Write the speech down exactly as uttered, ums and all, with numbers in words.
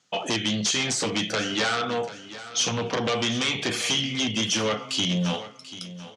e Vincenzo Vitagliano sono probabilmente figli di Gioacchino.